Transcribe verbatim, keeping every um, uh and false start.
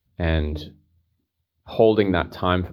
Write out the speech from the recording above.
and holding that time